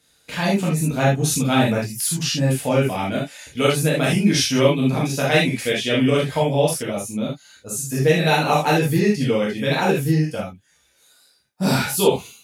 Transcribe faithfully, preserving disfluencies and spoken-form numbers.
keinen von diesen drei Bussen rein, weil die zu schnell voll waren. Ne? Die Leute sind ja immer hingestürmt und haben sich da reingequetscht. Die haben die Leute kaum rausgelassen. Ne? Das ist, die werden dann auch alle wild, die Leute. Die werden alle wild dann. So,